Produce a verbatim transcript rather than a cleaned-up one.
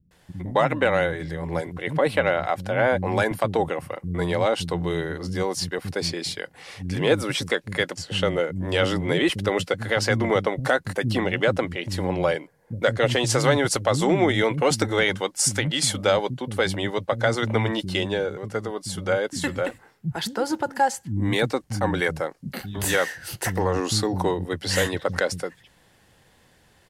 барбера или онлайн-парикмахера, а вторая онлайн-фотографа наняла, чтобы сделать себе фотосессию. Для меня это звучит как какая-то совершенно неожиданная вещь, потому что как раз я думаю о том, как таким ребятам перейти в онлайн. Да, короче, они созваниваются по зуму, и он просто говорит, вот стриги сюда, вот тут возьми, вот показывает на манекене, вот это вот сюда, это сюда. А что за подкаст? Метод омлета. Я положу ссылку в описании подкаста.